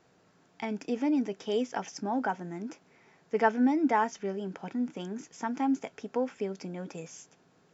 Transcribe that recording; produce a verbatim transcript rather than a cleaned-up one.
And even in the case of small government, the government does really important things sometimes that people fail to notice.